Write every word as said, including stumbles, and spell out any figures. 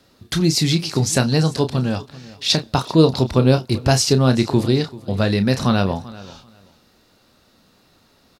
tous les sujets qui concernent les entrepreneurs. Chaque parcours d'entrepreneur est passionnant à découvrir, on va les mettre en avant.